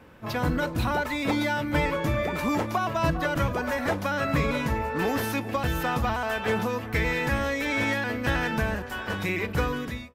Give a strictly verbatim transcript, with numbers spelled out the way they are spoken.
जनथारिया में धूपवा जरवले बानी मुस पर सवार होके आई अंगना हे गौरी।